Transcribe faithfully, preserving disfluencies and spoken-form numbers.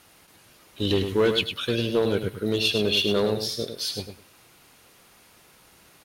Les voix du président de la commission des finances sont